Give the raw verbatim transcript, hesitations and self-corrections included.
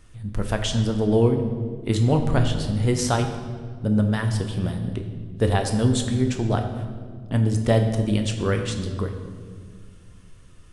and perfections of the Lord is more precious in his sight than the mass of humanity that has no spiritual life and is dead to the inspirations of grace.